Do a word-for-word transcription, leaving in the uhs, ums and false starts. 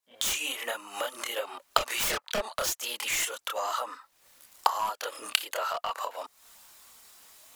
जीर्णं मन्दिरम् अभिशप्तम् अस्ति इति श्रुत्वा अहम् आतङ्कितः अभवम्।